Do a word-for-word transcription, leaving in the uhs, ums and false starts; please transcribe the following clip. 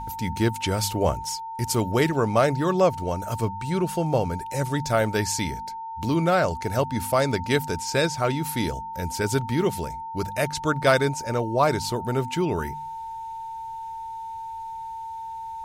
If you give just once, it's a way to remind your loved one of a beautiful moment every time they see it. Blue Nile can help you find the gift that says how you feel and says it beautifully, with expert guidance and a wide assortment of jewelry.